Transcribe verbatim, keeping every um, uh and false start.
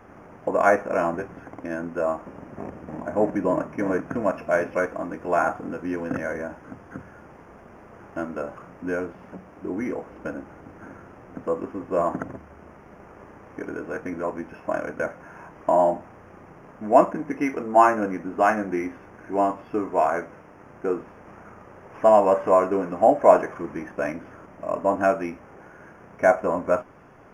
all the ice around it, and uh, I hope we don't accumulate too much ice right on the glass in the viewing area. And uh, there's the wheel spinning. So this is, uh, here it is, I think that'll be just fine right there. Um, one thing to keep in mind when you're designing these, if you want to survive, because some of us who are doing the home projects with these things uh, don't have the capital investment